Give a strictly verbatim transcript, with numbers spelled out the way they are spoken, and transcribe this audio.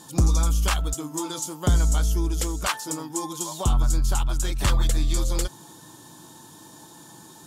Smooth, I'm strapped with the rulers, surrounded by shooters with Glocks and them Rugers with Whoppers and choppers. They can't wait to use them.